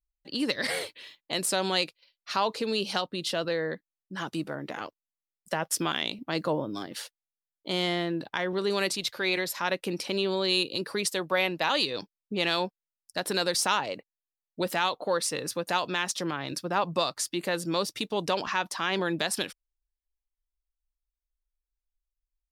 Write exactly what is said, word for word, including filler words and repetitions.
either. And so I'm like, how can we help each other not be burned out? That's my my goal in life. And I really want to teach creators how to continually increase their brand value. You know, that's another side. Without courses, without masterminds, without books, because most people don't have time or investment.